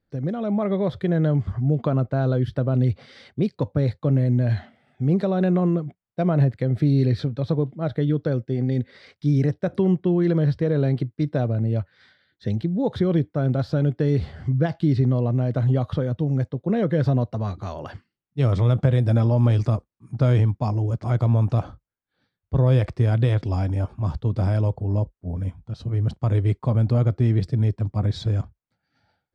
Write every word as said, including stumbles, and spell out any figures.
Minä olen Marko Koskinen, mukana täällä ystäväni Mikko Pehkonen. Minkälainen on tämän hetken fiilis? Tuossa kun äsken juteltiin, niin kiirettä tuntuu ilmeisesti edelleenkin pitävän ja senkin vuoksi osittain tässä nyt ei väkisin olla näitä jaksoja tungettu, kun ei oikein sanottavaakaan ole. Joo, sellainen perinteinen lomilta töihin paluu, että aika monta projektia ja deadlinea mahtuu tähän elokuun loppuun, niin tässä on viimeiset pari viikkoa menty aika tiiviisti niiden parissa ja